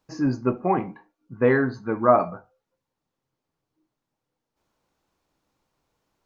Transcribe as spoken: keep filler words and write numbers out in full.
This is the point. There's the rub.